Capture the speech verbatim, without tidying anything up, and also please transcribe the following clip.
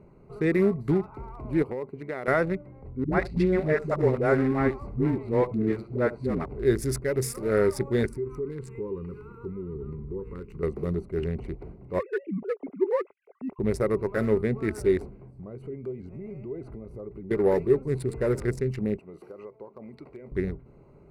Seria o duo de rock de garagem, mas tinham essa abordagem mais blues rock mesmo, tradicional. Esses caras uh, se conheceram foi na escola, né? Como boa parte das bandas que a gente toca aqui começaram a tocar em noventa e seis. Mas foi em dois mil e dois que lançaram o primeiro álbum. Eu conheci os caras recentemente, mas os caras já tocam há muito tempo.